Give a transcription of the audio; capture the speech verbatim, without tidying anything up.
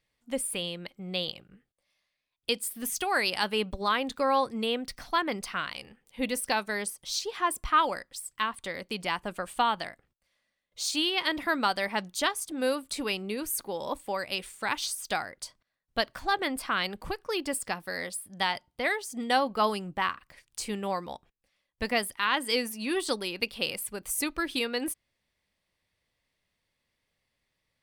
the same name. It's the story of a blind girl named Clementine who discovers she has powers after the death of her father. She and her mother have just moved to a new school for a fresh start, but Clementine quickly discovers that there's no going back to normal, because as is usually the case with superhumans,